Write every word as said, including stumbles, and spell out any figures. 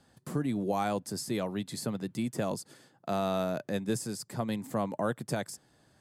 pretty wild to see. I'll read you some of the details. Uh, and this is coming from architects.